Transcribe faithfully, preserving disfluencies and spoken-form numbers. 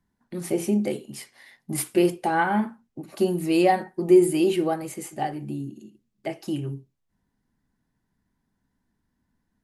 Não sei se entende isso. Despertar quem vê a- o desejo, a necessidade de daquilo.